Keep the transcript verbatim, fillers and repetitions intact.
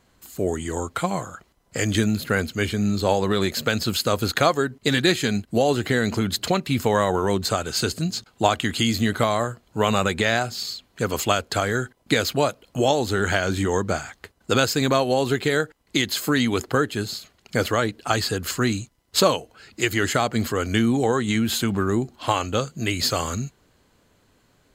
for your car. Engines, transmissions, all the really expensive stuff is covered. In addition, Walser Care includes twenty-four hour roadside assistance. Lock your keys in your car, run out of gas, you have a flat tire. Guess what? Walser has your back. The best thing about Walser Care? It's free with purchase. That's right, I said free. So, if you're shopping for a new or used Subaru, Honda, Nissan,